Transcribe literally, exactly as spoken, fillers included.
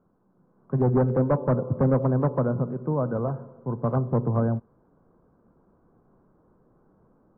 kejadian tembak pada tembak menembak pada saat itu adalah merupakan suatu hal yang